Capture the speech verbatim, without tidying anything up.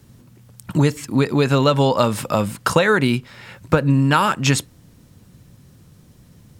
with, with with a level of of clarity, but not just